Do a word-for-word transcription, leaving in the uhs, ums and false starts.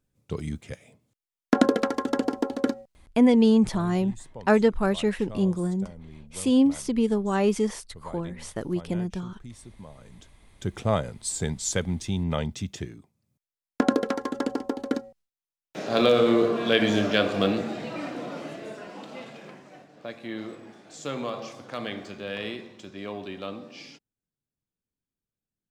.uk. In the meantime, our departure from England seems to be the wisest course that we can adopt. Peace of mind to clients since seventeen ninety-two. Hello, ladies and gentlemen. Thank you so much for coming today to the Oldie Lunch.